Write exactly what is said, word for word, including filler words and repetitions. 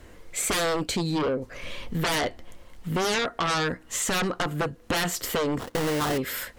saying to you that there are some of the best things in life